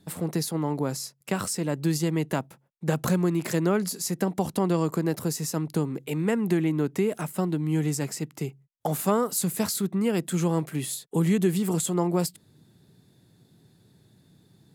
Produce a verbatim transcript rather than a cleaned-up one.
affronter son angoisse, car c'est la deuxième étape. D'après Monique Reynolds, c'est important de reconnaître ses symptômes et même de les noter afin de mieux les accepter. Enfin, se faire soutenir est toujours un plus. Au lieu de vivre son angoisse